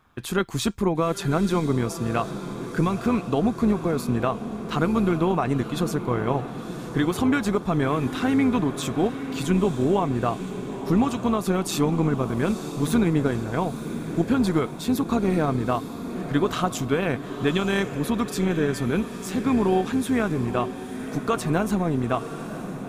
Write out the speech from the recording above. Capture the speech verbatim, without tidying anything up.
매출의 구십 퍼센트가 재난지원금이었습니다. 그만큼 너무 큰 효과였습니다. 다른 분들도 많이 느끼셨을 거예요. 그리고 선별 지급하면 타이밍도 놓치고 기준도 모호합니다. 굶어 죽고 나서야 지원금을 받으면 무슨 의미가 있나요? 보편 지급 신속하게 해야 합니다. 그리고 다 주되 내년에 고소득층에 대해서는 세금으로 환수해야 됩니다. 국가 재난 상황입니다.